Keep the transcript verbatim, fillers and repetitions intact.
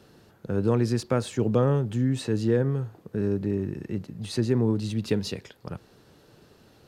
euh, dans les espaces urbains du seizième, euh, des, et du seizième au dix-huitième siècle. Voilà.